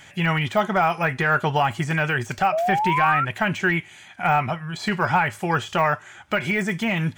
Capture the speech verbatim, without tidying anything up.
You know, when you talk about like Derek LeBlanc, he's another, he's a top fifty guy in the country, um, super high four star, but he is, again,